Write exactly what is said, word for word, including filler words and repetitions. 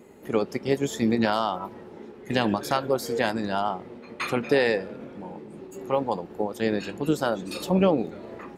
필요 어떻게 해줄 수 있느냐, 그냥 막 싼 걸 쓰지 않느냐, 절대 뭐 그런 건 없고, 저희는 이제 호주산 청정우